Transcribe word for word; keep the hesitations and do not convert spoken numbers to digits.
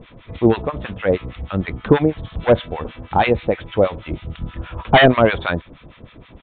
We will concentrate on the Cummins Westport I S X twelve G. I am Mario Sanchez.